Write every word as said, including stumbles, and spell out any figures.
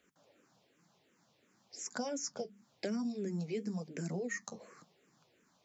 Сказка там на неведомых дорожках.